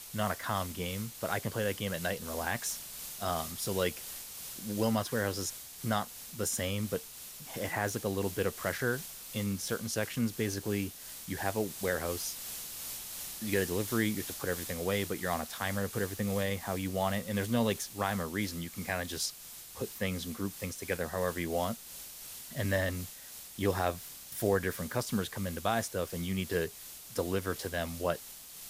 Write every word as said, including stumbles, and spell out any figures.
not a calm game, but I can play that game at night and relax. Um, so like Wilmot's Warehouse is not the same, but it has like a little bit of pressure in certain sections. Basically, you have a warehouse, you get a delivery, you have to put everything away, but you're on a timer to put everything away how you want it, and there's no like rhyme or reason. You can kind of just put things and group things together however you want, and then you'll have four different customers come in to buy stuff, and you need to deliver to them what